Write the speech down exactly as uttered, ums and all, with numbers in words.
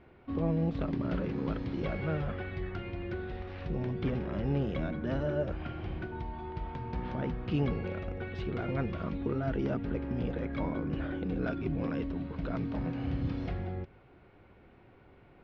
Pong sama Ray Mardiana. Kemudian ini ada Viking silangan Ampularia Black Miracle. Ini lagi mulai tumbuh kantong.